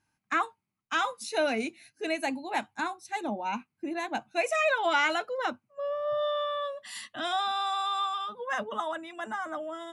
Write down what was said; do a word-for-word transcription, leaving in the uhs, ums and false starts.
อ้าว อ้าว เฉย คือในใจกูก็แบบ "อ้าว ใช่เหรอวะ?" คือที่แรกแบบ "เฮ้ย ใช่เหรอวะ?" แล้วกูแบบ มึง เออ กูแบบกูรอวันนี้มานานแล้วอะ